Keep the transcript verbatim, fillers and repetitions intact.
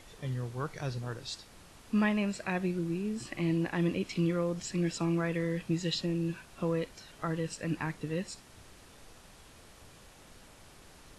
and your work as an artist? My name's Abby Louise, and I'm an eighteen-year-old singer-songwriter, musician, poet, artist, and activist.